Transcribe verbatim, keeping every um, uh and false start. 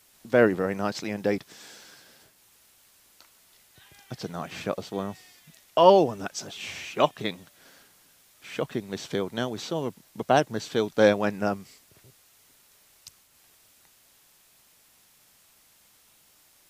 Very, very nicely indeed. That's a nice shot as well. Oh, and that's a shocking, shocking misfield. Now, we saw a, a bad misfield there when... Um,